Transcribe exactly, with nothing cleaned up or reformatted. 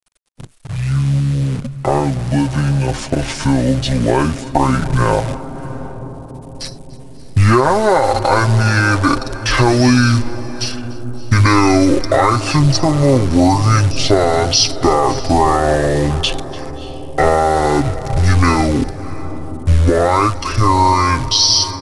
You are living a fulfilled life right now. Yeah, I mean, Kelly, you know, I come from a working class background. Uh, you know, my parents